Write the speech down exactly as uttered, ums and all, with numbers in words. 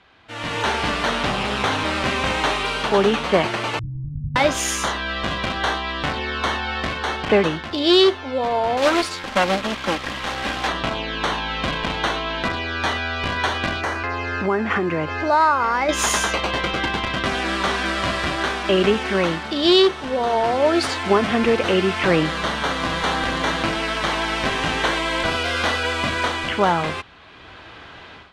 forty-six. Nice. thirty. Equals seventy-six. one hundred. Plus eighty-three. Equals one hundred eighty-three. twelve.